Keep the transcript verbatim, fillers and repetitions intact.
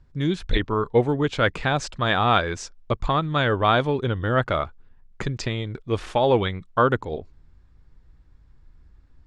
newspaper over which I cast my eyes upon my arrival in America contained the following article.